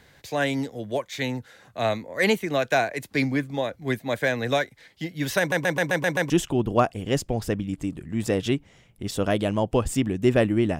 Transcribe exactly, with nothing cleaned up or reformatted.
playing or watching um, or anything like that, it's been with my with my family. Like you, you were saying, bang, bang, bang, bang, bang, bang. Jusqu'aux droits et responsabilités de l'usager, il sera également possible d'évaluer la